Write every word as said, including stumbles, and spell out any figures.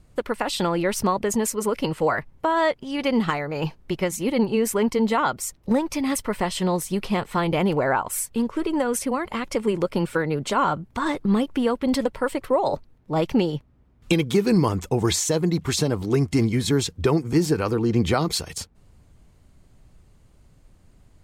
The professional your small business was looking for. But you didn't hire me because you didn't use LinkedIn Jobs. LinkedIn has professionals you can't find anywhere else, including those who aren't actively looking for a new job, but might be open to the perfect role, like me. In a given month, over seventy percent of LinkedIn users don't visit other leading job sites.